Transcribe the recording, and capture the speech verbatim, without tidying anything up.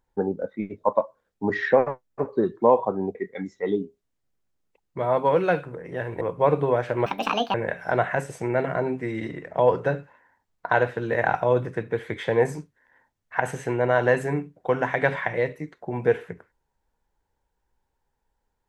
يبقى فيه خطأ، ومش شرط إطلاقا إنك تبقى مثالية. ما بقول لك يعني برضو عشان ما احبش عليك يعني انا حاسس ان انا عندي عقدة، عارف اللي هي عقدة البرفكشنزم. حاسس ان انا لازم كل حاجة في حياتي تكون بيرفكت.